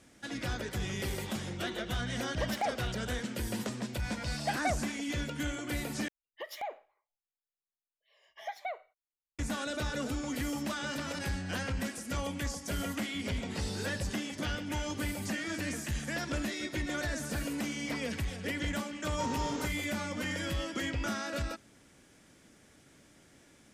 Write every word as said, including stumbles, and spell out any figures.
I see you grooving to. It's all about who you are, and it's no mystery. Let's keep on moving to this and believe in your destiny. If you don't know who we are, we'll be mad.